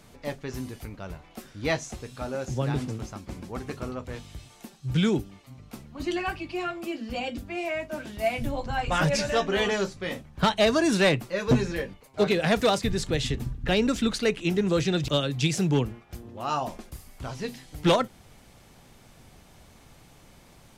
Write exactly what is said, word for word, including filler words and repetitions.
F is in different color. Yes, the color stands Wonderful. for something. What is the color of F? Blue. मुझे लगा क्योंकि हम ये red पे है तो red होगा. बाकी सब red है उस पे. हाँ, ever is red. Ever is red. Okay, I have to ask you this question. Kind of looks like Indian version of uh, Jason Bourne. Wow. Does it? Plot.